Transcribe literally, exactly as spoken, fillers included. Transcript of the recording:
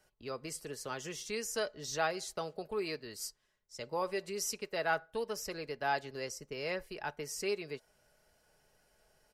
e obstrução à justiça já estão concluídos. Segovia disse que terá toda a celeridade no S T F a terceira investigação.